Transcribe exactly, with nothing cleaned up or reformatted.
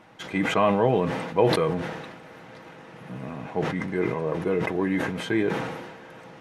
Just keeps on rolling, both of them. I uh, hope you can get it, or I've got it to where you can see it.